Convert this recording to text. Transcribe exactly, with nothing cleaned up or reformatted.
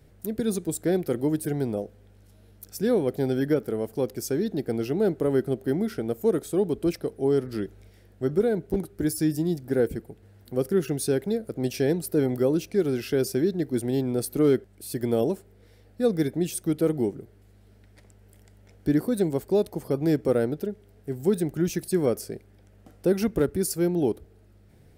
И перезапускаем торговый терминал. Слева в окне навигатора во вкладке «Советника» нажимаем правой кнопкой мыши на форекс робот точка орг. Выбираем пункт «Присоединить к графику». В открывшемся окне отмечаем, ставим галочки, разрешая советнику изменение настроек сигналов и алгоритмическую торговлю. Переходим во вкладку «Входные параметры» и вводим ключ активации. Также прописываем лот.